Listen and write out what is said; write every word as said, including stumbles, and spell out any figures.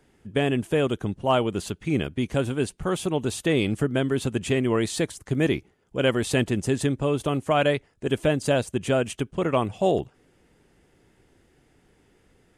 Bannon failed to comply with a subpoena because of his personal disdain for members of the January sixth committee. Whatever sentence is imposed on Friday, the defense asked the judge to put it on hold.